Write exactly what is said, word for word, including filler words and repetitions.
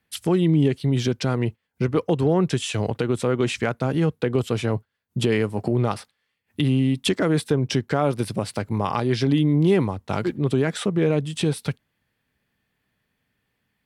swoimi jakimiś rzeczami, żeby odłączyć się od tego całego świata i od tego, co się dzieje wokół nas. I ciekaw jestem, czy każdy z was tak ma, a jeżeli nie ma tak, no to jak sobie radzicie z takim